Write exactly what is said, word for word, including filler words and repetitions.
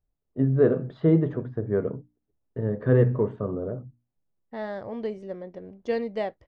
İzlerim. Şeyi de çok seviyorum. Ee, Karayip Korsanları. He, onu da izlemedim. Johnny Depp.